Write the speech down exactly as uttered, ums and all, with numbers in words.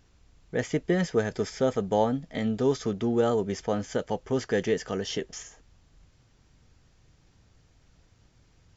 recipients will have to serve a bond and those who do well will be sponsored for postgraduate scholarships